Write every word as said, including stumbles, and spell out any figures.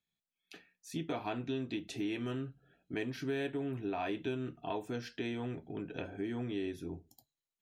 Sie behandeln die Themen Menschwerdung, Leiden, Auferstehung und Erhöhung Jesu.